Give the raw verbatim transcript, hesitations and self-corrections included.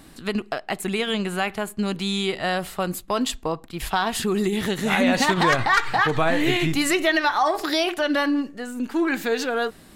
wenn du als du Lehrerin gesagt hast, nur die äh, von SpongeBob, die Fahrschullehrerin. Ah ja, stimmt ja. Wobei, die, die sich dann immer aufregt und dann, das ist ein Kugelfisch oder